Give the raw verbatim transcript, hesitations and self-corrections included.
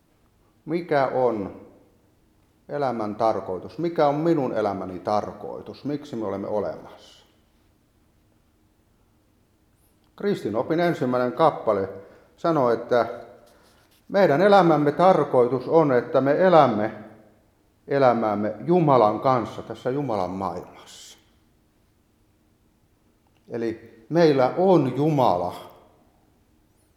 Mikä on elämän tarkoitus? Mikä on minun elämäni tarkoitus? Miksi me olemme olemassa? Kristinopin ensimmäinen kappale sanoo, että meidän elämämme tarkoitus on, että me elämme elämäämme Jumalan kanssa tässä Jumalan maailmassa. Eli meillä on Jumala